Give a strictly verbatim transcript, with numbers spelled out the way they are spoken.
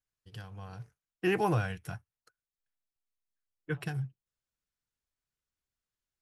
이게 아마 일본어야, 일단. 이렇게 하면.